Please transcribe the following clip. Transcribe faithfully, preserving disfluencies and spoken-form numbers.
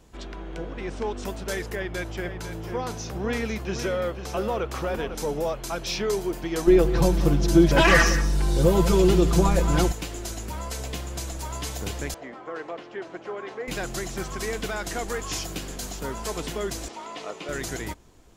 Well, what are your thoughts on today's game then, Jim? France really deserve a lot of credit for what I'm sure would be a real confidence boost. I guess they'll all go a little quiet now. So thank you very much, Jim, for joining me. That brings us to the end of our coverage. So from us both, a very good evening.